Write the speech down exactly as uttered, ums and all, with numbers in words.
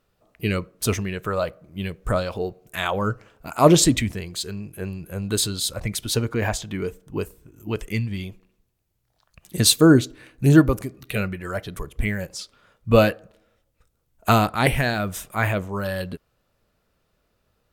you know, social media for like, you know, probably a whole hour, I'll just say two things. And, and, and this is, I think specifically has to do with, with, with envy is first, these are both going to be directed towards parents, but, uh, I have, I have read